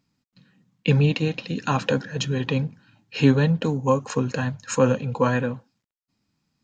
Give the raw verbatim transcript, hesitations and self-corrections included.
Immediately after graduating, he went to work full-time for the "Inquirer".